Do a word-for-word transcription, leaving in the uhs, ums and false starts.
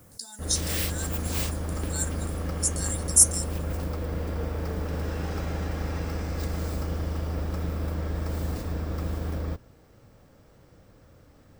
Tonici tornarono e provarono a conquistare il castello.